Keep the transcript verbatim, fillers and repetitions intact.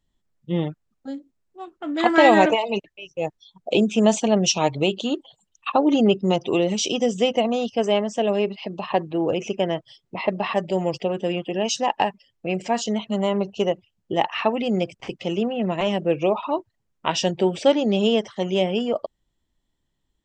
مم. ربنا حتى لو معانا يا رب. هتعمل حاجة انت مثلا مش عاجباكي، حاولي انك ما تقوليلهاش ايه ده ازاي تعملي كذا. يعني مثلا لو هي بتحب حد وقالت لك انا بحب حد ومرتبطة بيه، ما تقوليلهاش لا ما ينفعش ان احنا نعمل كده. لا، حاولي انك تتكلمي معاها بالراحة عشان توصلي ان هي تخليها هي